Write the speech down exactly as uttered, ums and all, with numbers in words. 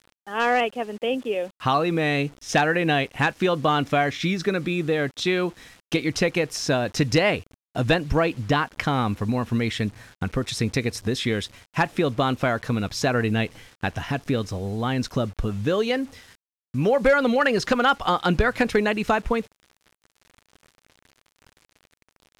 All right, Kevin, thank you. Holly May, Saturday night, Hatfield Bonfire. She's going to be there, too. Get your tickets uh, today. Eventbrite dot com for more information on purchasing tickets to this year's Hatfield Bonfire coming up Saturday night at the Hatfields Lions Club Pavilion. More Bear in the Morning is coming up uh, on Bear Country ninety-five point three.